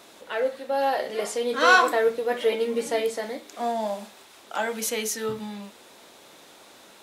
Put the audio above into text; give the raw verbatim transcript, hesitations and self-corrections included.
আৰু কিবা লেসন ইটো আৰু কিবা ট্ৰেনিং বিচাৰিছানে অ আৰু বিচাৰিছো